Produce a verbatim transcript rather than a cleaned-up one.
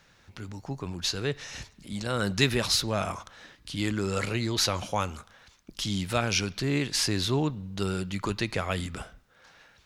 Il pleut beaucoup, comme vous le savez. Il a un déversoir qui est le Rio San Juan, qui va jeter ses eaux de, du côté Caraïbe.